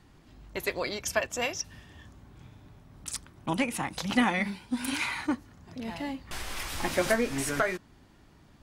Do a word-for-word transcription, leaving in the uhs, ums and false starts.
Is it what you expected? Not exactly, no. Okay. You okay? I feel very exposed.